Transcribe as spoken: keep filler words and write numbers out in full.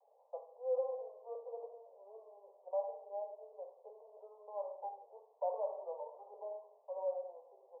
ശക്തിയുടെ വിശ്വാസത്തിനെ പറ്റി ഈ സിനിമാറ്റിക് റിയാലിറ്റി എക്സ്പെക്ട് ചെയ്തതെന്ന് പറയുമ്പോൾ ഇത് പല തരത്തിലുള്ള ഇത് പിന്നെ പല